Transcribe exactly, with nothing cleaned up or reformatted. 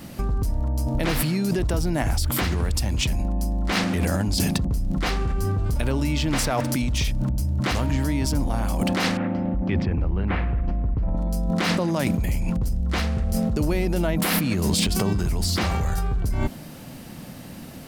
And a view that doesn't ask for your attention. It earns it. At Elysian South Beach, luxury isn't loud. It's in the linen. The lightning. The way the night feels just a little slower.